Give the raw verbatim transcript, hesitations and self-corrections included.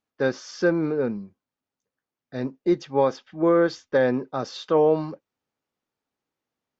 the simum, and it was worse than a storm